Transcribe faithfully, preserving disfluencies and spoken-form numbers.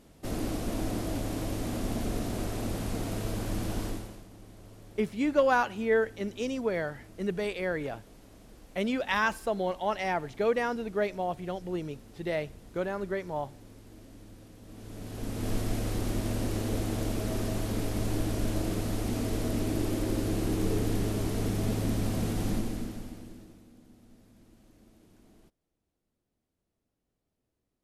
If you go out here in anywhere in the Bay Area and you ask someone on average, go down to the Great Mall if you don't believe me today, go down to the Great Mall.